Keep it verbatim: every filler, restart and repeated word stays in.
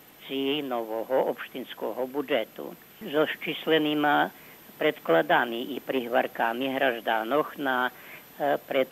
z nového obštinského budžetu. So zčíslenými predkladami i prihvarkami hraždánoch na pred